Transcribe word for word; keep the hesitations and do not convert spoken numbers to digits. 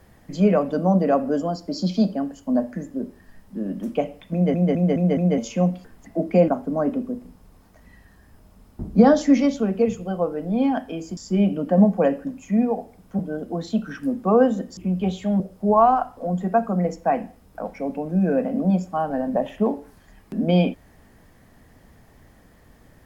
leurs demandes et leurs besoins spécifiques, hein, puisqu'on a plus de, de, de quatre mille nations auxquelles le département est aux côtés. Il y a un sujet sur lequel je voudrais revenir, et c'est, c'est notamment pour la culture, pour de, aussi que je me pose, c'est une question pourquoi on ne fait pas comme l'Espagne. Alors j'ai entendu euh, la ministre, hein, Madame Bachelot, mais